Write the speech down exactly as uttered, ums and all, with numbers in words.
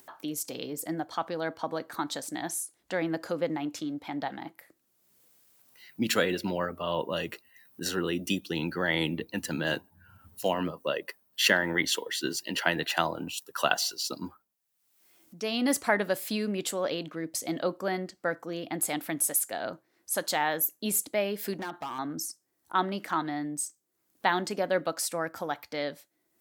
these days in the popular public consciousness during the covid nineteen pandemic? Mutual aid is more about like this really deeply ingrained, intimate form of like sharing resources and trying to challenge the class system. Dane is part of a few mutual aid groups in Oakland, Berkeley, and San Francisco, such as East Bay Food Not Bombs, Omni Commons, Bound Together Bookstore Collective,